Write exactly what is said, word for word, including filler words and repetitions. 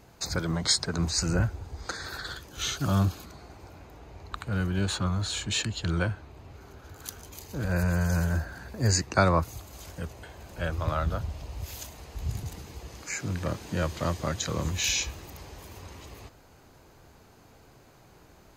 göstermek istedim size. Şu an görebiliyorsanız şu şekilde ee, ezikler var hep elmalarda. Şurada yaprağı parçalamış.